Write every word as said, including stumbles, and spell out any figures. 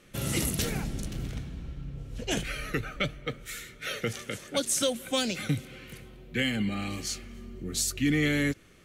What's so funny? Damn, Miles. We're skinny ass